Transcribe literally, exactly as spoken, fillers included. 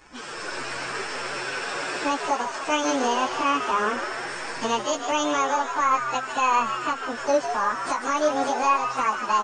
Nice little string in there, tack on. And I did bring my little plastic uh, custom sluice box, so I might even give that a try today.